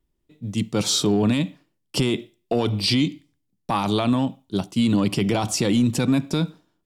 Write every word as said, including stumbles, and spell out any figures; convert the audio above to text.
di persone che oggi parlano latino e che grazie a internet